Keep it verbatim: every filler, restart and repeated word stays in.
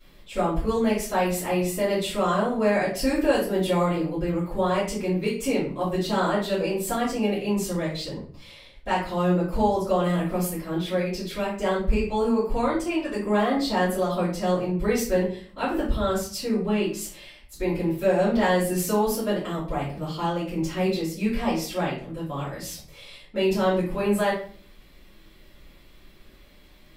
Trump will next face a Senate trial where a two-thirds majority will be required to convict him of the charge of inciting an insurrection. Back home, a call's gone out across the country to track down people who were quarantined at the Grand Chancellor Hotel in Brisbane over the past two weeks. It's been confirmed as the source of an outbreak of the highly contagious U K strain of the virus. Meantime, the Queensland